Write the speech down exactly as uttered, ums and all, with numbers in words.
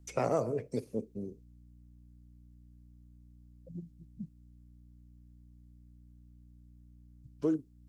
sabe? Pois